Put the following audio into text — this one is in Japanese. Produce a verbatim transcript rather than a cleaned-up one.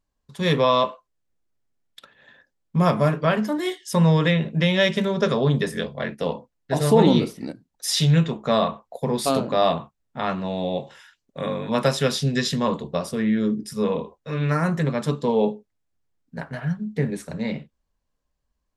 例えば、まあ、割割とね、その恋、恋愛系の歌が多いんですよ、割と。で、あ、そそうなんでのに、すね。死ぬとか、殺すとはい。か、あの、うん、私は死んでしまうとか、そういう、ちょっと、うんなんていうのか、ちょっと、な、なんていうんですかね。